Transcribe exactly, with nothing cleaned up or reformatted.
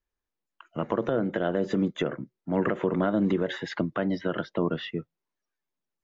La porta d'entrada és de migjorn, molt reformada en diverses campanyes de restauració.